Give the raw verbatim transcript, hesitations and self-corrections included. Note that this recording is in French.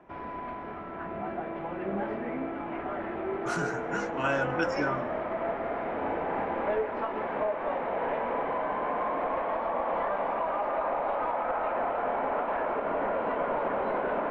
Ouais, en fait, c'est un...